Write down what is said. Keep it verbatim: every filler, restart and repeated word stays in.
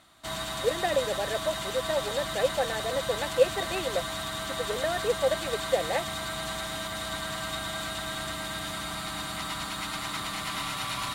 விருந்தாளிங்க வர்றப்போ புதுசா ஒன்னும் ட்ரை பண்ணாதன்னு சொன்னா கேட்கறதே இல்லை. இப்ப எல்லாத்தையும் சொதப்பி வச்சுட்டல.